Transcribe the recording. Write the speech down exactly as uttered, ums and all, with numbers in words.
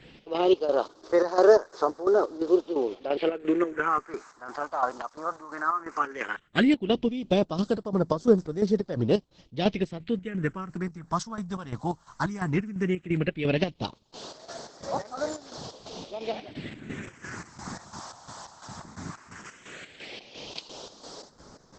Bahari kara. Perhara සම්පූර්ණ විවෘත වුණා. දන්සලක් දුන්න උදහා අපේ. දන්සලට ආවෙන්න අපිවත් දුවගෙන ආවා මේ පල්ලෙහා. අලිය කුලප්පු වී පැය පහකට පමණ පසු එම ප්‍රදේශයට පැමිණ ජාතික සත්වෝද්‍යාන දෙපාර්තමේන්තුවේ පශු වෛද්‍යවරයෙකු අලියා නිර්වින්දනය කිරීමට පියවර ගත්තා.